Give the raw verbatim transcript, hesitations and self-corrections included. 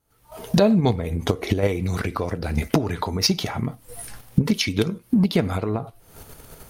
Dal momento che lei non ricorda neppure come si chiama, decidono di chiamarla